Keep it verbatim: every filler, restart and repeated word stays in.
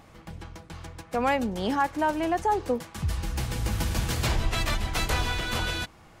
त्यामुळे मी हात लावलेला चालतो.